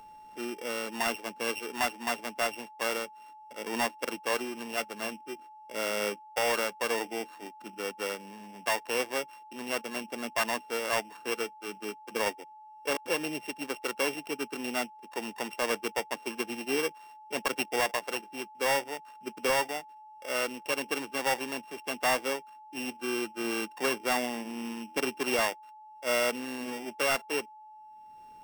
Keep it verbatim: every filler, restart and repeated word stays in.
uh, mais, vantagem, mais, mais vantagens para uh, o nosso território, nomeadamente uh, para, para o Golfo de, de, de Alqueva e nomeadamente também para a nossa Albufeira de, de Pedrógão. É, é uma iniciativa estratégica determinante, como, como estava a dizer, para o Concelho da Vidigueira, em particular para a freguesia de Pedrógão, de Pedrógão uh, quer em termos de desenvolvimento sustentável e de, de coesão territorial. Um, o P A P